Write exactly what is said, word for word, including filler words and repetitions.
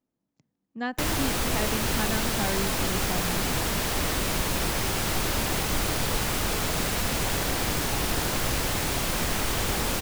Nothing beats having Panang Curry in the summer.